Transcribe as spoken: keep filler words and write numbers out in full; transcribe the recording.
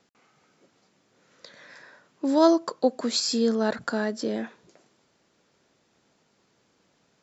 волк укусил аркадия